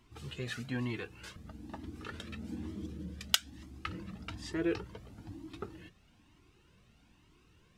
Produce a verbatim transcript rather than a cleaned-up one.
in case we do need it. Set it.